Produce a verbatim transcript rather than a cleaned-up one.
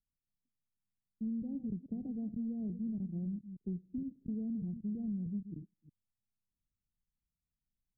Indar ikaragarria egin arren, ezin zuen argia mugitu.